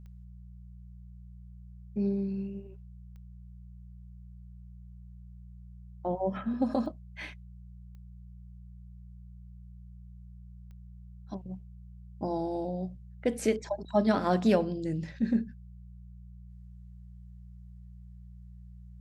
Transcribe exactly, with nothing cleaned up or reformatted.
음. 어. 어. 어. 그치. 전 전혀 악의 없는.